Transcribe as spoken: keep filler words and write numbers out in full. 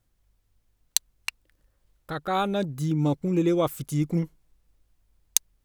Kaka na di makung lele wafiti ikung.